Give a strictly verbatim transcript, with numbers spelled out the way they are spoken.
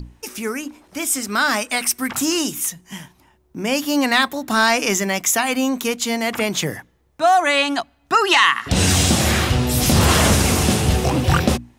Fury, this is my expertise. Making an apple pie is an exciting kitchen adventure. Boring. Booyah!